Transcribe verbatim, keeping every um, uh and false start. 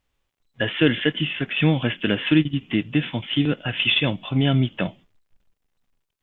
La seule satisfaction reste la solidité défensive affichée en première mi-temps.